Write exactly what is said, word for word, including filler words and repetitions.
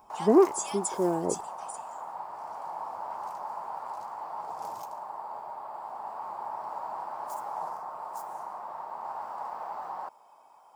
That, he cried.